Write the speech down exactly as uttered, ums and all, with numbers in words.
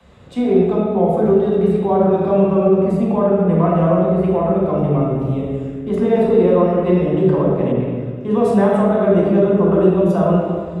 ठीक है, income profit होती है तो किसी क्वार्टर में कम होता है, किसी क्वार्टर में डिमांड ज़्यादा होता है, किसी क्वार्टर में कम डिमांड होती है, इसलिए इसको year on year mainly cover करेंगे। इस बार स्नैपशॉट अगर देखिएगा तो टोटल इनकम सेवन